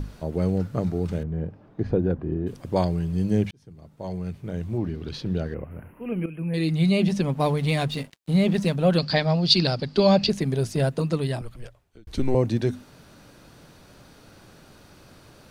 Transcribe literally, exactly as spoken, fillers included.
ဝိုင်းဝန်းပံ့ပိုးနိုင်တဲ့ကိစ္စရပ်တွေအပါအဝင်ငြင်းငြင်းဖြစ်စဉ်မှာပါဝင်နိုင်မှုတွေကိုလည်းရှင်းပြခဲ့ပါတယ်ခုလိုမျိုးလူငယ်တွေငြင်းငြင်းဖြစ်စဉ်မှာပါဝင်ခြင်းအဖြစ်ငြင်းငြင်းဖြစ်စဉ်ဘယ်လောက်တောင်ခိုင်မာမှုရှိလားပဲတွန်းအားဖြစ်စဉ်မျိုးလို့ဆရာသုံးသပ်လို့ရမလို့ခင်ဗျကျွန်တော်ဒီ